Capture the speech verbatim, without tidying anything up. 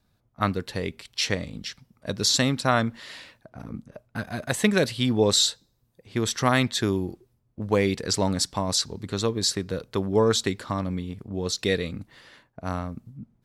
undertake change. At the same time, um, I, I think that he was he was trying to wait as long as possible, because obviously the, the worse the economy was getting, um,